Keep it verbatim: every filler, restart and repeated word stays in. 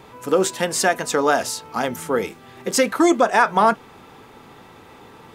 For those ten seconds or less, I'm free. It's a crude but apt montage.